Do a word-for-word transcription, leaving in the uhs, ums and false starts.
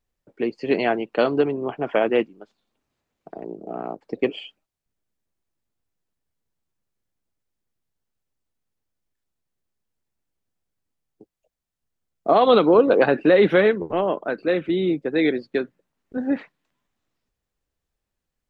بلاي ستيشن يعني الكلام ده من واحنا في اعدادي مثلا، يعني ما افتكرش. اه ما انا بقول لك هتلاقي، فاهم، اه هتلاقي في كاتيجوريز كده.